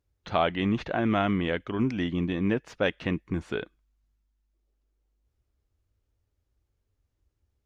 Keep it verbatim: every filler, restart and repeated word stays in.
Tage nicht einmal mehr grundlegende Netzwerkkenntnisse.